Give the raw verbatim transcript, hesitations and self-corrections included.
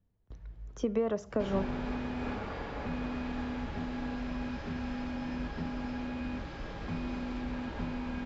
Тебе расскажу.